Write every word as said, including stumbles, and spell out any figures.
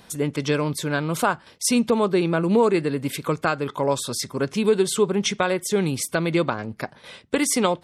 presidente Geronzi un anno fa, sintomo dei malumori e delle difficoltà del colosso assicurativo e del suo principale azionista Mediobanca. Per il Sinotto